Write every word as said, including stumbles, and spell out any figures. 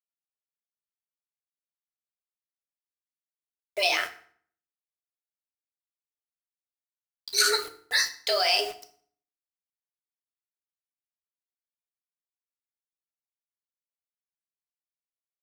对呀、啊，对。